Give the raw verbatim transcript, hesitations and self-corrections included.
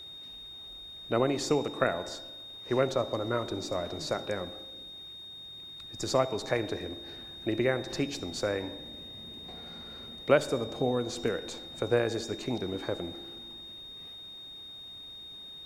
Now when he saw the crowds, he went up on a mountainside and sat down. His disciples came to him, and he began to teach them, saying, "Blessed are the poor in spirit, for theirs is the kingdom of heaven.